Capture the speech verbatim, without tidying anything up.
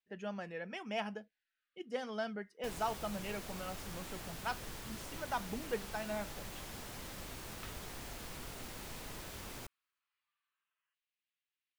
de uma maneira meio merda, e Dan Lambert exalta a maneira como ela assinou seu contrato em cima da bunda de Tainara Conte.